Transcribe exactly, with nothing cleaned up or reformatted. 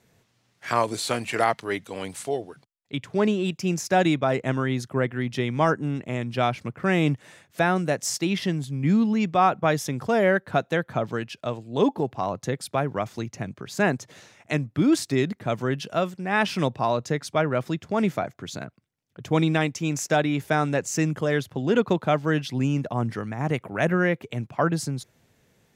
how the sun should operate going forward. A twenty eighteen study by Emory's Gregory J. Martin and Josh McCrane found that stations newly bought by Sinclair cut their coverage of local politics by roughly ten percent and boosted coverage of national politics by roughly twenty-five percent. A twenty nineteen study found that Sinclair's political coverage leaned on dramatic rhetoric and partisan